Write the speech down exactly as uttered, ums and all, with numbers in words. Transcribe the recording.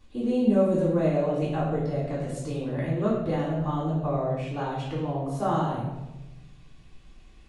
He leaned over the rail of the upper deck of the steamer and looked down upon the barge lashed alongside.